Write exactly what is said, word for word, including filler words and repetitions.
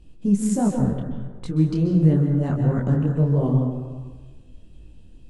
He suffered to redeem them that were under the law,